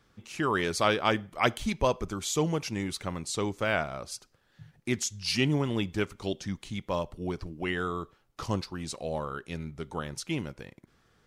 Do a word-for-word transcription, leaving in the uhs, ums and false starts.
curious. I, I, I keep up, but there's so much news coming so fast. It's genuinely difficult to keep up with where countries are in the grand scheme of things.